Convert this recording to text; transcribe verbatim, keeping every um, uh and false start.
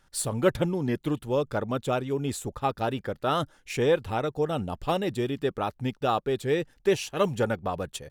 સંગઠનનું નેતૃત્વ કર્મચારીઓની સુખાકારી કરતાં શેરધારકોના નફાને જે રીતે પ્રાથમિકતા આપે છે, તે શરમજનક બાબત છે.